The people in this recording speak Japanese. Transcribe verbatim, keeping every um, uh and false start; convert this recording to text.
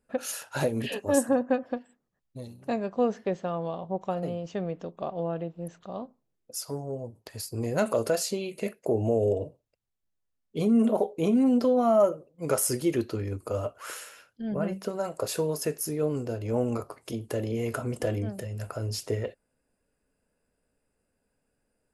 はい、見てますね。ね、なんか、康介さんは他にはい。趣味とかおありですか？そうですね。なんか私結構もう、インド、インドアが過ぎるというか、うんうん。割となんか小説読んだり、音楽聴いたり、映画見たりうんうん。みたいな感じで、